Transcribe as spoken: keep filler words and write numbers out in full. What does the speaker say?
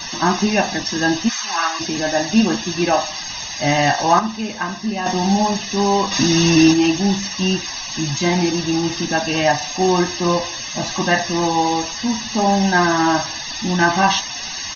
Anche io apprezzo tantissimo la musica dal vivo e ti dirò, eh, ho anche ampliato molto i miei gusti, i generi di musica che ascolto, ho scoperto tutta una, una fascia